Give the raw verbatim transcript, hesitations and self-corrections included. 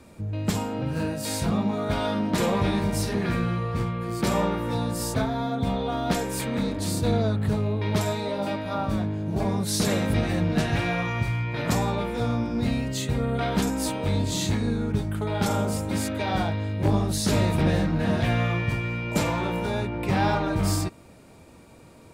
This summer I'm going to, 'cause all of the satellites which circle way up high won't save me now, and all of the meteorites which shoot across the sky won't save me now.